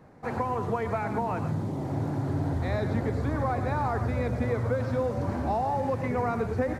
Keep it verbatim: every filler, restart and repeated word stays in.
The call is way back on. As you can see right now, our T N T officials all looking around the tape